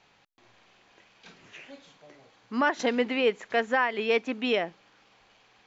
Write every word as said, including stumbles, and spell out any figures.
маша медведь сказали я тебе